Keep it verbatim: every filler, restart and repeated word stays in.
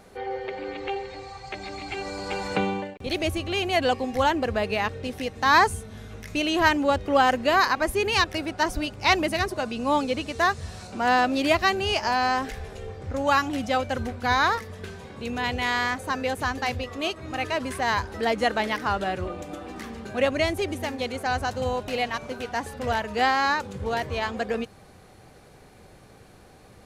Jadi basically ini adalah kumpulan berbagai aktivitas pilihan buat keluarga. Apa sih ini aktivitas weekend? Biasanya kan suka bingung. Jadi kita uh, menyediakan nih uh, ruang hijau terbuka di mana sambil santai piknik mereka bisa belajar banyak hal baru. Mudah-mudahan sih bisa menjadi salah satu pilihan aktivitas keluarga buat yang berdomisili